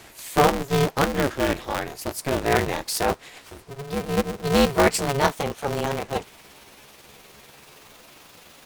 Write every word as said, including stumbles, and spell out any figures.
from the underhood harness. Let's go there next. So you, you, you need virtually nothing from the underhood.